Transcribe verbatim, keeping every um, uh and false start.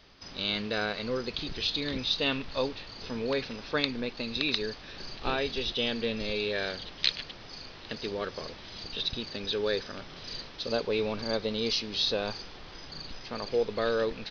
And uh, in order to keep the steering stem out from away from the frame to make things easier, I just jammed in a uh, empty water bottle just to keep things away from it. So that way you won't have any issues uh, trying to hold the bar out and